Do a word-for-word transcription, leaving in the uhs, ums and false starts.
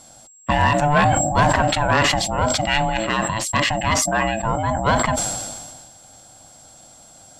Hello everyone, welcome to Rash's World. Today we have a special guest, Marnie Goldman. Welcome.